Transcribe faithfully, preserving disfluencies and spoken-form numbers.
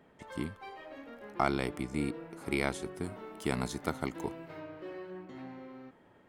εκεί, αλλά επειδή χρειάζεται και αναζητά χαλκό.